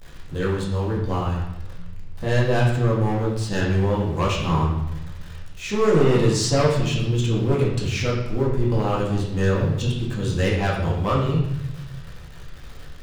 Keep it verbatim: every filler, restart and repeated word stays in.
There was no reply, and after a moment Samuel rushed on. Surely it is selfish of Mister Wiggin to shut poor people out of his mill just because they have no money.